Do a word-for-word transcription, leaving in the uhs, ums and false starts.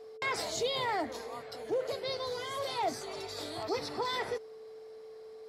Last cheer. Who can be the loudest? Which class is